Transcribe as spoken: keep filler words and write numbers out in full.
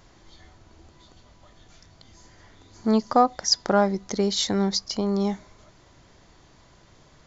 никак исправить трещину в стене